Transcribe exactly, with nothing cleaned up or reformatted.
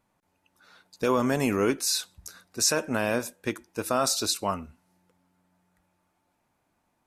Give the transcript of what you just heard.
There were many routes; the sat-nav picked the fastest one.